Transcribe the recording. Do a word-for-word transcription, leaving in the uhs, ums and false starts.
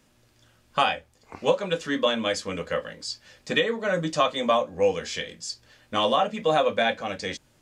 Hi, welcome to Three Blind Mice Window Coverings. Today we're going to be talking about roller shades. Now a lot of people have a bad connotation